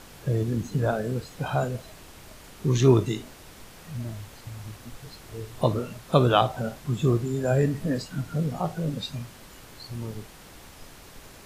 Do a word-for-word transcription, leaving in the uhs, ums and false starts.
فهي الامتناع واستحالة وجودي قبل قبل عقل وجودي إلهي يمكن يستحق العقل المشروع.